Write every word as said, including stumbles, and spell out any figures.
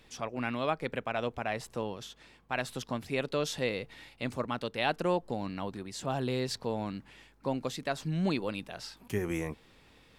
o alguna nueva que he preparado para estos, para estos conciertos eh, en formato teatro, con audiovisuales, con, con cositas muy bonitas. Qué bien.